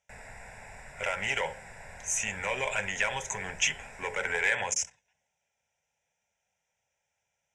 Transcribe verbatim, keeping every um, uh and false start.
Ramiro, si no lo anillamos con un chip, lo perderemos.